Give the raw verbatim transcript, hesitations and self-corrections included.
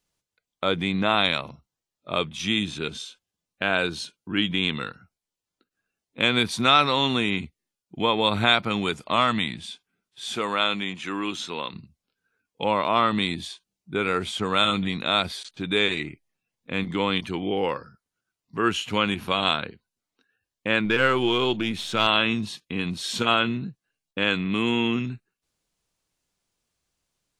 a denial of Jesus as Redeemer. And it's not only what will happen with armies surrounding Jerusalem, or armies that are surrounding us today and going to war. Verse twenty-five, and there will be signs in sun and moon